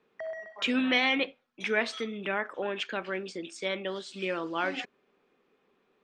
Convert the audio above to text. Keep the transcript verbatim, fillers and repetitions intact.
Two men dressed in dark orange coverings and sandals near a large